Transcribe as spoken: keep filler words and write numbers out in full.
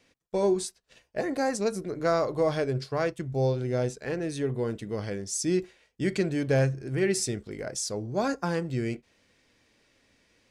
post. And guys, let's go, go ahead and try to bold it, guys. And as you're going to go ahead and see, you can do that very simply, guys. So what I'm doing,